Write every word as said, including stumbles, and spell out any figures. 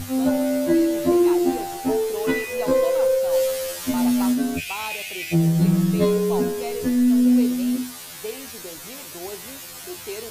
Qualquer edição do Enem desde dois mil e doze e ter